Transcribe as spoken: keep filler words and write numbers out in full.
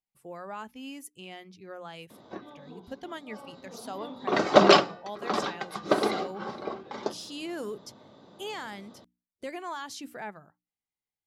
before Rothy's and your life after. You put them on your feet. They're so incredible. All their styles are so cute. And they're going to last you forever.